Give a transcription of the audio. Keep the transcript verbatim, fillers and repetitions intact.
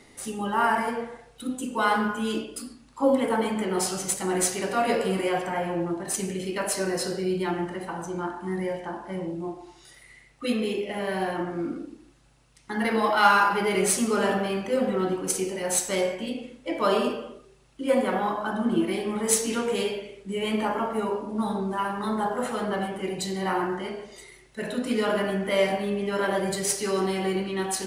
stimolare tutti quanti, completamente il nostro sistema respiratorio, che in realtà è uno. Per semplificazione adesso dividiamo in tre fasi, ma in realtà è uno. Quindi ehm, andremo a vedere singolarmente ognuno di questi tre aspetti e poi li andiamo ad unire in un respiro che diventa proprio un'onda, un'onda profondamente rigenerante per tutti gli organi interni, migliora la digestione, l'eliminazione